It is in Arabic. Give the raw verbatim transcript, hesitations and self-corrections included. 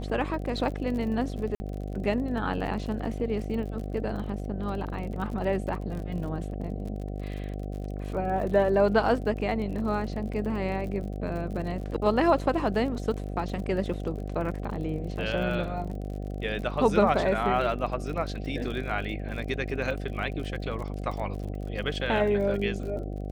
بصراحة كشكل ان الناس بتتجنن على عشان آسر ياسين وكده، انا حاسة ان هو لا عادي، ما احمد عز احلى منه مثلا يعني. فده لو ده قصدك يعني ان هو عشان كده هيعجب بنات، والله هو اتفتح قدامي بالصدفة فعشان كده شفته اتفرجت عليه، مش عشان اللي هو يا ده حظنا حبا في عشان آسر. ده حظنا عشان تيجي تقول لنا عليه. انا كده كده هقفل معاكي وشكلي اروح افتحه على طول يا باشا، احنا في ايوه اجازة. بالظبط.